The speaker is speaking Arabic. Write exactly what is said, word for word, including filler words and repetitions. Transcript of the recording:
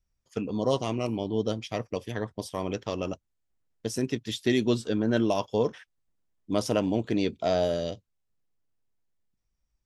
في الامارات عامله الموضوع ده، مش عارف لو في حاجه في مصر عملتها ولا لا. بس انت بتشتري جزء من العقار، مثلا ممكن يبقى